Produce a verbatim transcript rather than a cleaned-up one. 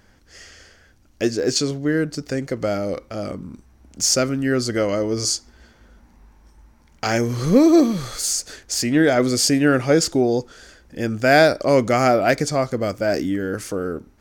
It's, it's just weird to think about. Um, seven years ago, I was, I was senior. I was a senior in high school, and that, oh God, I could talk about that year for